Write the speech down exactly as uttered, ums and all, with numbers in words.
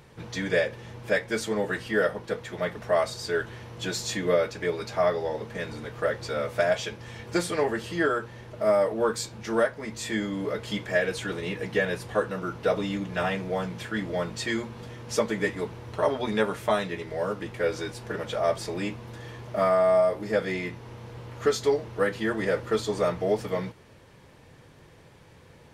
do that. In fact, this one over here I hooked up to a microprocessor just to uh, to be able to toggle all the pins in the correct uh, fashion. This one over here uh, works directly to a keypad. It's really neat. Again, it's part number W nine one three one two, something that you'll probably never find anymore because it's pretty much obsolete. Uh, we have a crystal right here. We have crystals on both of them.